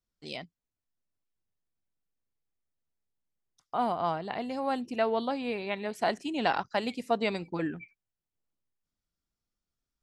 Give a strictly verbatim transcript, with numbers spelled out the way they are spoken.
يعني. اه اه لا، اللي هو انت لو والله يعني لو سألتيني لا، خليكي فاضية من كله.